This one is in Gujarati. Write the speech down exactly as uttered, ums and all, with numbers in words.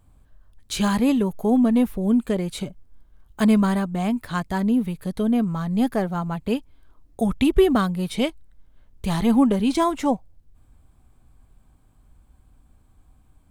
જ્યારે લોકો મને ફોન કરે છે અને મારા બેંક ખાતાની વિગતોને માન્ય કરવા માટે ઓ. ટી. પી. માંગે છે ત્યારે હું ડરી જાઉં છું.